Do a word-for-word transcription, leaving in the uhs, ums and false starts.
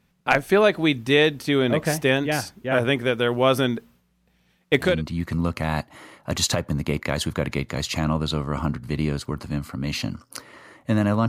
I feel like we did to an okay. extent. Yeah, yeah. I think that there wasn't. It could. And you can look at. Uh, just type in the Gate Guys. We've got a Gate Guys channel. There's over one hundred videos worth of information. And then I launched